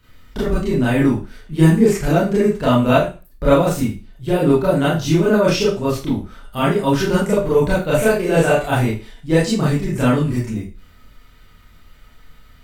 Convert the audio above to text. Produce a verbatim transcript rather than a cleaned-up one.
छत्रपती नायडू यांनी स्थलांतरित कामगार, प्रवासी या लोकांना जीवनावश्यक वस्तू आणि औषधांचा पुरवठा कसा केला जात आहे याची माहिती जाणून घेतली.